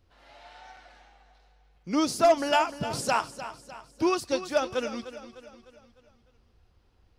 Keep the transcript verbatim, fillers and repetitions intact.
Nous sommes là pour ça. Tout ce que Dieu est en train de nous